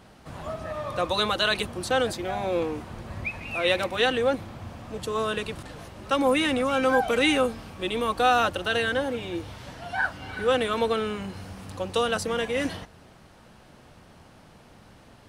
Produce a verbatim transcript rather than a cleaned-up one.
Tampoco es matar al que expulsaron, sino había que apoyarlo igual. Mucho juego del equipo. Estamos bien, igual no hemos perdido. Venimos acá a tratar de ganar y, y bueno, y vamos con, con todo en la semana que viene.